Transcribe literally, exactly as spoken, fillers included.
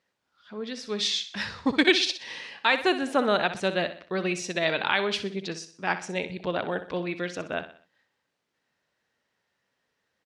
I would just wish, wish, I said this on the episode that released today, but I wish we could just vaccinate people that weren't believers of the